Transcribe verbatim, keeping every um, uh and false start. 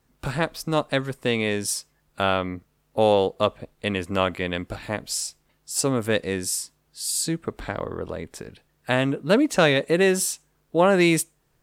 perhaps not everything is um, all up in his noggin, and perhaps some of it is superpower related. And let me tell you, it is one of these